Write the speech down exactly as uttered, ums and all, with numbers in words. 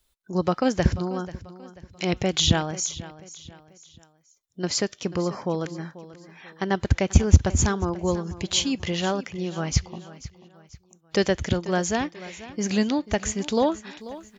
Глубоко вздохнула и опять сжалась. Но все-таки было холодно. Она подкатилась под самую голову печи и прижала к ней Ваську. Тот открыл глаза и взглянул так светло,